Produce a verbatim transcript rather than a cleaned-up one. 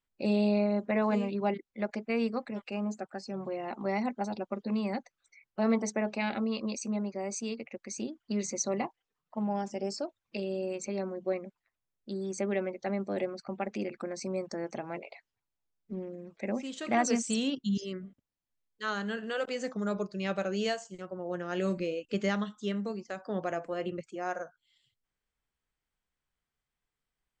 Eh, pero bueno, Sí, igual lo que te digo, creo que en esta ocasión voy a, voy a dejar pasar la oportunidad. Obviamente espero que a, a mí, mi- si mi amiga decide, que creo que sí, irse sola, cómo hacer eso, eh, sería muy bueno. Y seguramente también podremos compartir el conocimiento de otra manera. Mm, pero bueno, sí, yo creo que gracias. sí, y nada, no, no lo pienses como una oportunidad perdida, sino como, bueno, algo que, que te da más tiempo, quizás como para poder investigar